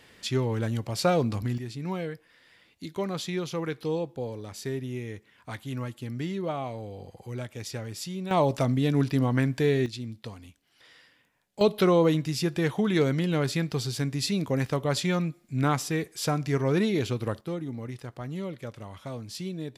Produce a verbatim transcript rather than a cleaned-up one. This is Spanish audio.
Nació el año pasado, en dos mil diecinueve, y conocido sobre todo por la serie Aquí no hay quien viva o, o La que se avecina, o también últimamente Jim Tony. Otro veintisiete de julio de mil novecientos sesenta y cinco, en esta ocasión, nace Santi Rodríguez, otro actor y humorista español que ha trabajado en cine,